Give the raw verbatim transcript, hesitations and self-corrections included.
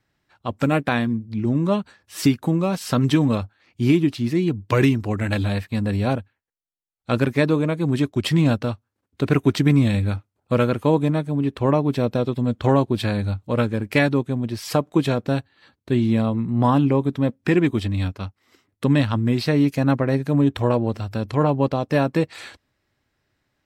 اپنا ٹائم لوں گا, سیکھوں گا, سمجھوں گا. یہ جو چیز ہے یہ بڑی امپورٹنٹ ہے لائف کے اندر یار. اگر کہہ دو گے نا کہ مجھے کچھ نہیں آتا تو پھر کچھ بھی نہیں آئے گا, اور اگر کہو گے نا کہ مجھے تھوڑا کچھ آتا ہے تو تمہیں تھوڑا کچھ آئے گا, اور اگر کہہ دو کہ مجھے سب کچھ آتا ہے تو یہ مان لو کہ تمہیں پھر بھی کچھ نہیں آتا. تمہیں ہمیشہ یہ کہنا پڑے گا کہ مجھے تھوڑا بہت آتا ہے. تھوڑا بہت آتے آتے